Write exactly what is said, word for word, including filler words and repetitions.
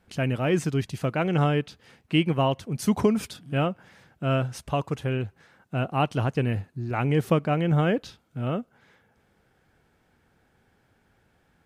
kleine Reise durch die Vergangenheit, Gegenwart und Zukunft. Ja, äh, das Parkhotel äh, Adler hat ja eine lange Vergangenheit. Ja.